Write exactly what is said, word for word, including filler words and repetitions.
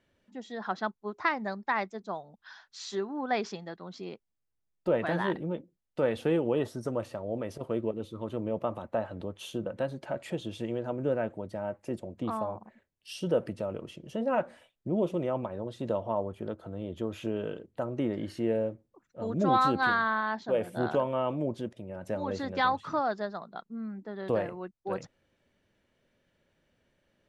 就是好像不太能带这种食物类型的东西对，但是回来。因为对，所以我也是这么想。我每次回国的时候就没有办法带很多吃的，但是它确实是因为他们热带国家这种地方哦，吃的比较流行。剩下如果说你要买东西的话，我觉得可能也就是当地的一些呃木服装制品，啊什对，么的，服装啊、木制品啊这样类型木质的东西。雕刻这种的，嗯，对对对，对我我对。